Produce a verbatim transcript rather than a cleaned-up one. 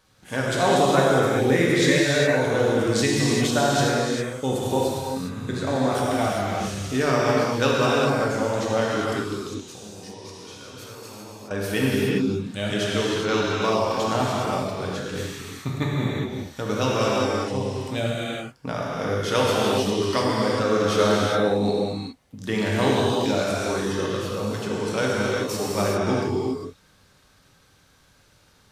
Ja, dus alles wat wij over het leven zeggen, alles wat wij over de zin van het bestaan zeggen, over God, mm. het is allemaal gepraat. Ja, heel belangrijk van ons maken we het van ons zelf van wij vinden, ja. is cultureel bepaald als nagepraat, basically. We hebben heel belangrijk van. Ja. Nou, uh, zelfonderzoek kan een methode zijn om dingen helder te krijgen voor jezelf. Dan moet je op een gegeven moment ook voorbij de boeken